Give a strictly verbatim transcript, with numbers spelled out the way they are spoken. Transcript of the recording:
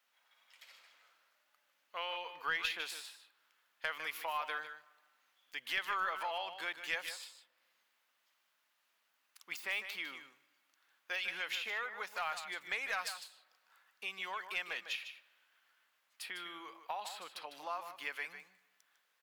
O gracious Heavenly Father, the giver of all good gifts, we thank you that you have shared with us, you have made us in your image to also to love giving,